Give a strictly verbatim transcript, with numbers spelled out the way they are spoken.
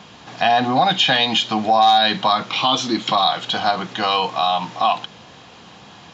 And we want to change the y by positive five to have it go um, up.